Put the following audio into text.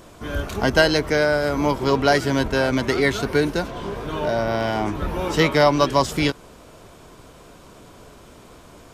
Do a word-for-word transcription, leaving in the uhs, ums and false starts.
Uiteindelijk uh, mogen we heel blij zijn met, uh, met de eerste punten. Uh, zeker omdat we als vier